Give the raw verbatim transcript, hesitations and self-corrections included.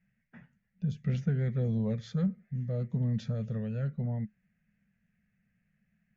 Després de graduar-se, va començar a treballar com a empleat.